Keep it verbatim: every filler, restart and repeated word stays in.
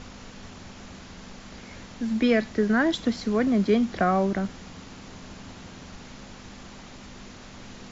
сбер ты знаешь что сегодня день траура